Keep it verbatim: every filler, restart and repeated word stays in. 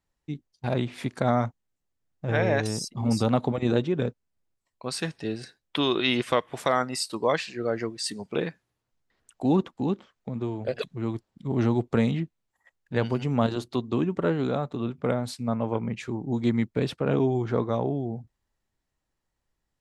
e aí ficar É, é, sim, rondando sim. a comunidade direto. Com certeza. Tu, e fa- por falar nisso, tu gosta de jogar jogo em single player? Curto, curto, quando É. o jogo, o jogo prende. Ele é bom Uhum. demais. Eu estou doido pra jogar, tô doido pra assinar novamente o, o Game Pass para eu jogar o,